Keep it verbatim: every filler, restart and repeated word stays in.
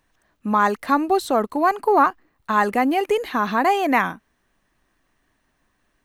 ᱢᱟᱞᱠᱷᱟᱢᱵᱽ ᱥᱚᱲᱠᱚᱣᱟᱱ ᱠᱚᱣᱟᱜ ᱟᱞᱜᱟ ᱧᱮᱞᱛᱮᱧ ᱦᱟᱦᱟᱲᱟ ᱮᱱᱟ ᱾